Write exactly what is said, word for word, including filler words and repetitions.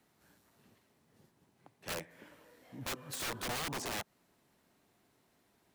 Okay? But so God was